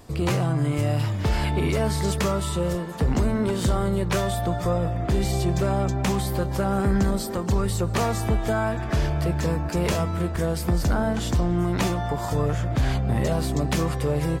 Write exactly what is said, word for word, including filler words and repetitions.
Если спросят, то мы не в зоне доступа. Без тебя пустота, но с тобой все просто так. Ты, как и я, прекрасно знаешь, что мы не похожи. Но я смотрю в твои